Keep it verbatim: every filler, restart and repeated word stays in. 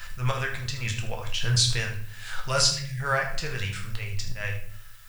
The mother continues to watch and spin, lessening her activity from day to day.